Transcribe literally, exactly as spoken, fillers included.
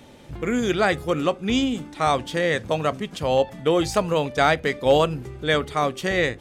หรือหลายคนลบหนี้ท้าวแช่ต้องรับผิดชอบโดยสำรองจ่ายไปก่อนแล้วท้าวแช่